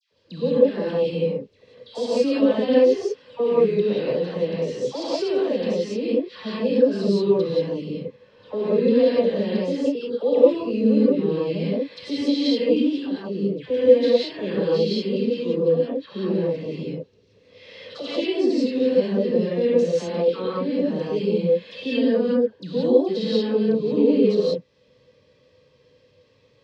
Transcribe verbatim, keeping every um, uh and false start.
Good idea. Osteoarthritis or rheumatoid arthritis. Osteoarthritis hanya कमजोर हो जाती है और rheumatoid arthritis एक autoimmune बीमारी है जिसमें शरीर की अपनी प्रतिरक्षा प्रणाली शरीर के जोड़ों पर हमला करती है। Australian institute of health welfare website आंकड़े बताते हैं कि लगभग दो दशमलव दो मिलियन